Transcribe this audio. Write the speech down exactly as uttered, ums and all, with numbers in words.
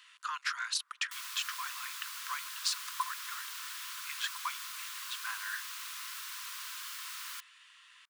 contrast between its twilight and the brightness of the courtyard is quite in his manner.